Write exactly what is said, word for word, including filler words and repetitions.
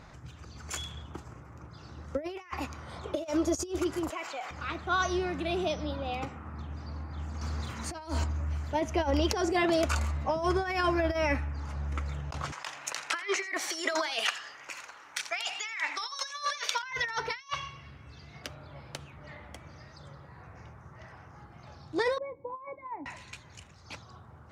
right at him to see if he can catch it. I thought you were gonna hit me there. So let's go. Nico's gonna be all the way over there. one hundred feet away. Right there. Go a little bit farther, okay? Little bit farther.